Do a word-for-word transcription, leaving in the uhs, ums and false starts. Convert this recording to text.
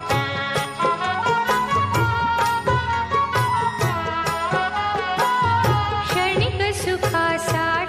क्षणिक सुखासाठी